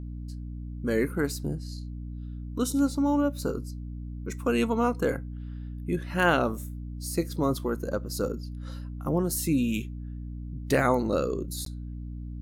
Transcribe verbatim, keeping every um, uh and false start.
Merry Christmas. Listen to some old episodes. There's plenty of them out there. You have six months worth of episodes. I want to see downloads.